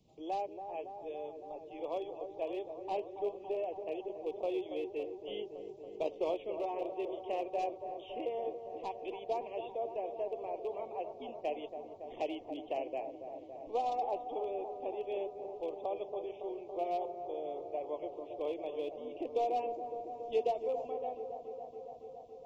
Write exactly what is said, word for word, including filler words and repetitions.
فلگ از مسیرهای مختلف از جمله از طریق پست‌های یو اس اس دی بسته‌هاشون رو عرضه می‌کردن که تقریباً هشتاد درصد مردم هم از این طریق خرید می‌کردن و از طریق پورتال خودشون و در واقع فروشگاه‌های مجازی که دارن یه دفعه اومدن